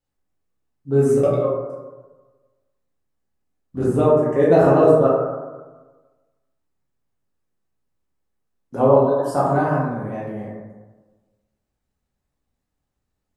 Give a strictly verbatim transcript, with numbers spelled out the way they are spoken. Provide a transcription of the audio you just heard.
بالظبط. بالظبط كده، خلاص بقى. ده والله نفسي اقنعها ان يعني.